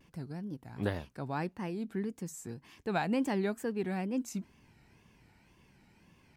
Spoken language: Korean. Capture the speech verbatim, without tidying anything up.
다고 합니다. 네. 그러니까 와이파이, 블루투스, 또 많은 전력 소비를 하는 집